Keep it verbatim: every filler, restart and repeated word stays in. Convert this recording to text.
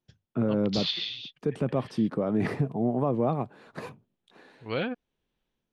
Un Euh, bah, petit. peut-être la partie, quoi, mais on, on va voir. Ouais.